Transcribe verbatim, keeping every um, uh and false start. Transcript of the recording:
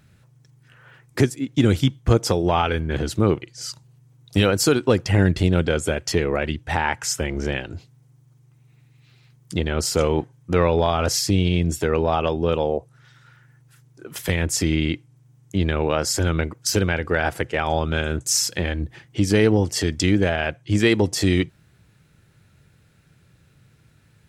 because, you know, he puts a lot into his movies, you know, and sort of like Tarantino does that too, right? He packs things in, you know, so there are a lot of scenes, there are a lot of little fancy, you know, uh, cinema, cinematographic elements, and he's able to do that. He's able to